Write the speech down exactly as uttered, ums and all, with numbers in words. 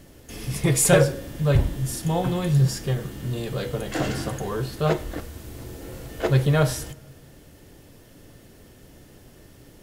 Because, like, small noises scare me, like, when it comes to horror stuff. Like, you know...